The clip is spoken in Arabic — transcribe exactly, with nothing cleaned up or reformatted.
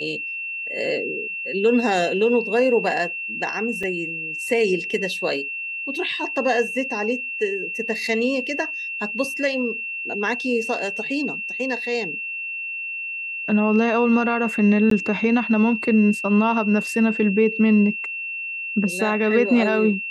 آه، لونها لونه اتغير وبقى بقى عامل زي السايل كده شويه، وتروح حاطه بقى الزيت عليه ت- تتخنيه كده، هتبص تلاقي م- معاكي ص- طحينه طحينه خام. انا والله اول مرة اعرف ان الطحينة احنا ممكن نصنعها بنفسنا في البيت منك، بس لا حلو عجبتني قوي. قوي.